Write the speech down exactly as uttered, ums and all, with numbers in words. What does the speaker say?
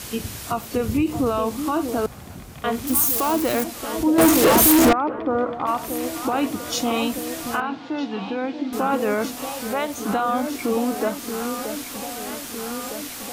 of the Wicklow Hotel, and his father, who had been dropped off by the chain after the dirty water went down through the